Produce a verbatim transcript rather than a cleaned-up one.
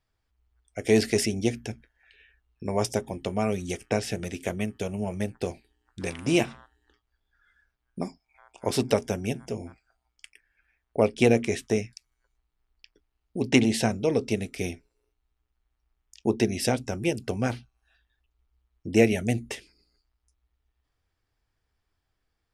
aquellos que se inyectan. No basta con tomar o inyectarse medicamento en un momento del día, ¿no? O su tratamiento. Cualquiera que esté utilizando lo tiene que utilizar también, tomar diariamente.